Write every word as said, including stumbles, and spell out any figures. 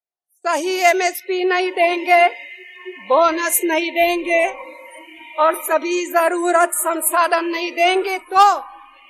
सही एमएसपी नहीं देंगे, बोनस नहीं देंगे और सभी जरूरत संसाधन नहीं देंगे तो